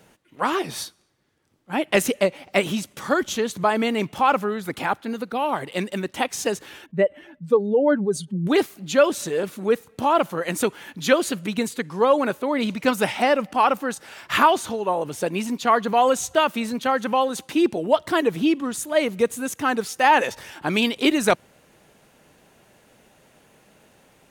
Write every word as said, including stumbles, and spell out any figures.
rise. Right? As, he, as he's purchased by a man named Potiphar, who's the captain of the guard. And, and the text says that the Lord was with Joseph, with Potiphar. And so Joseph begins to grow in authority. He becomes the head of Potiphar's household all of a sudden. He's in charge of all his stuff. He's in charge of all his people. What kind of Hebrew slave gets this kind of status? I mean, it is a